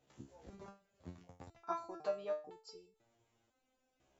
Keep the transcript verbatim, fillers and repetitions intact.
охота в Якутии.